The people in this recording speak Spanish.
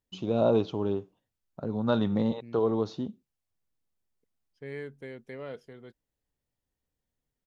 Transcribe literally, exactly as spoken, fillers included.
curiosidades sobre algún alimento o Mm, algo así. sí, te, te iba a decir, de